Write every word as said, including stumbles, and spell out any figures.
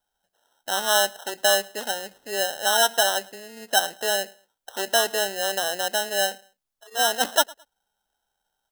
然后土豆是红色，然后要本来就是长这土豆的牛奶呢，但是没有那